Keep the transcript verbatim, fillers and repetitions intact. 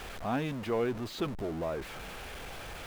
I enjoy the simple life.